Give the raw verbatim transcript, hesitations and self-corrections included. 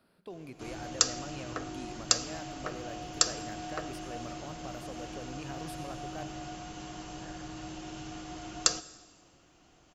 untung gitu ya, ada memang yang rugi. Makanya kembali lagi kita ingatkan disclaimer on, para sobat cuan ini harus melakukan